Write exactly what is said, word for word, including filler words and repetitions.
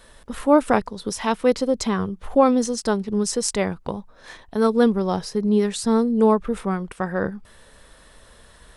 Before Freckles was halfway to the town, poor Missus Duncan was hysterical, and the Limberlost had neither sung nor performed for her.